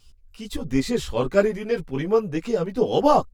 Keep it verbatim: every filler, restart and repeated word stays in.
কিছু দেশে সরকারী ঋণের পরিমাণ দেখে আমি তো অবাক!